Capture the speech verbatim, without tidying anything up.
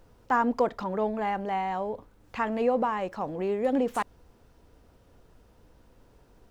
ตามกฎของโรงแรมแล้วทางนโยบายของเรื่องรีฟัน